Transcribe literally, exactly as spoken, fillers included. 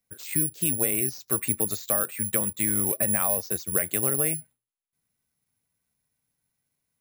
two key ways for people to start who don't do analysis regularly.